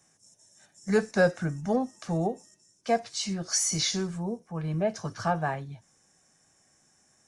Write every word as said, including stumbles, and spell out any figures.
Le peuple Bonpo capture ces chevaux pour les mettre au travail.